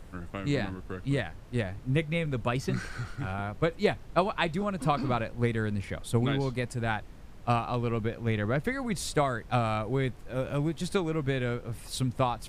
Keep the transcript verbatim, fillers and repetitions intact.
if I yeah, remember correctly. Yeah, yeah. Nicknamed the Bison. uh, but yeah, I, I do want to talk about it later in the show, so we nice. will get to that uh, a little bit later. But I figured we'd start uh, with uh, a, just a little bit of, of some thoughts